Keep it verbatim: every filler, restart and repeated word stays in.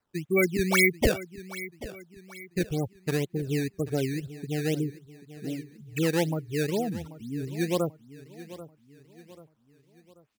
Это стратегия позаимствовали Джерома Джерома из Евро